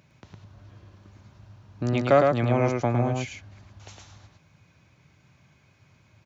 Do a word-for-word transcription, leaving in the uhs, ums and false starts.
никак не можешь помочь